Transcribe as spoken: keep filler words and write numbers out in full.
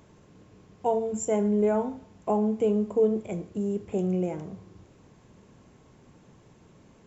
Ong Sam Leong Ong Teng Koon and Ee Peng Liang